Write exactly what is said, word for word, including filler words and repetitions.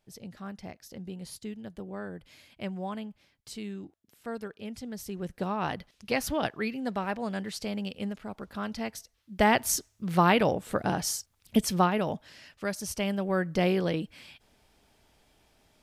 in context and being a student of the Word and wanting to further intimacy with God, guess what? Reading the Bible and understanding it in the proper context, that's vital for us. It's vital for us to stay in the Word daily.